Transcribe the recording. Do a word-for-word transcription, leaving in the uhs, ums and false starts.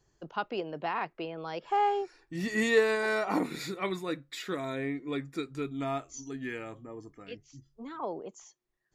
the puppy in the back being like, hey. Yeah, I was, I was like trying, like to, to not, like, yeah, that was a thing. It's, no, it's,